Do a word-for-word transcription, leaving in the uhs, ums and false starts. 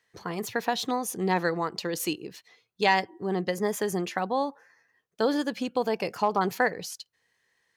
compliance professionals never want to receive. Yet when a business is in trouble, those are the people that get called on first.